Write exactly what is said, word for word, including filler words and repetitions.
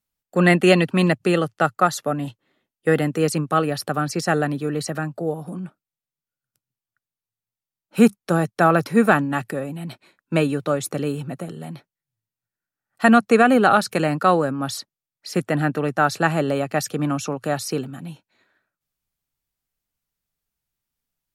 Kun en tiennyt minne piilottaa kasvoni, joiden tiesin paljastavan sisälläni jylisevän kuohun. Hitto, että olet hyvän näköinen, Meiju toisteli ihmetellen. Hän otti välillä askeleen kauemmas, sitten hän tuli taas lähelle ja käski minun sulkea silmäni.